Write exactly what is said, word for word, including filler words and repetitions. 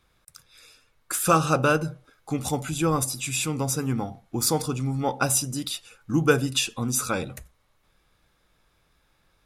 Kfar-Habad comprend plusieurs institutions d'enseignement, au centre du mouvement hassidique Loubavitch en Israël.